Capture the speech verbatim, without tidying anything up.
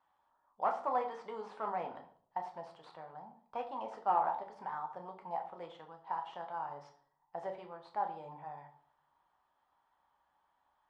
"What's the latest news from Raymond?" asked Mister Sterling, taking a cigar out of his mouth and looking at Felicia with half-shut eyes, as if he were studying her.